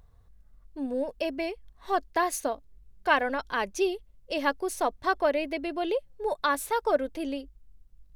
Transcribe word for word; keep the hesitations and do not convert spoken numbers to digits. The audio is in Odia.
ମୁଁ ଏବେ ହତାଶ କାରଣ ଆଜି ଏହାକୁ ସଫା କରେଇଦେବି ବୋଲି ମୁଁ ଆଶା କରୁଥିଲି।